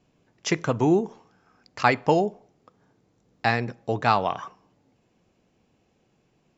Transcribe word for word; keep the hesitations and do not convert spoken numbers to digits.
Chic Boo, Typo and Ogawa